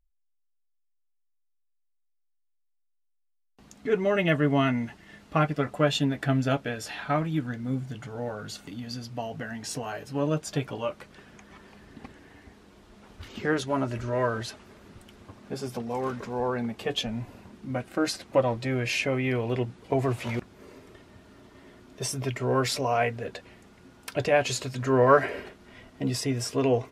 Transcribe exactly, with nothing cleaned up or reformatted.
Good morning, everyone. Popular question that comes up is, how do you remove the drawers that uses ball bearing slides? Well, let's take a look. Here's one of the drawers. This is the lower drawer in the kitchen. But first, what I'll do is show you a little overview. This is the drawer slide that attaches to the drawer, and you see this little